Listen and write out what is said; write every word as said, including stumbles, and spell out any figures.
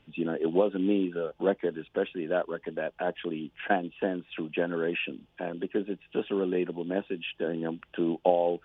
You know, it wasn't me, the record, especially that record that actually transcends through generation. And because it's just a relatable message to, you know, to all